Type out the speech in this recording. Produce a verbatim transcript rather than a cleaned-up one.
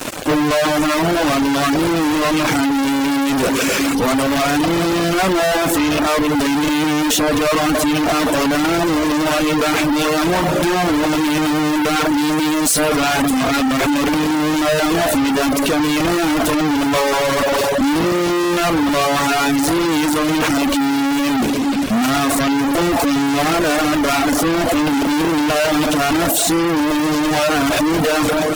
الله هو الغني الحميد. ولو أن ما في الأرض من شجرة أقلام والبحر يمده من بعده سبعة أبحر ما نفدت كلمات الله إن الله عزيز حكيم. ما خلقكم ولا بعثكم إلا كنفس واحدة